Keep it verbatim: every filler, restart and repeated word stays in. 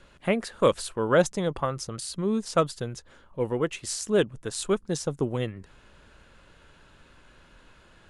Hank's hoofs were resting upon some smooth substance over which he slid with the swiftness of the wind.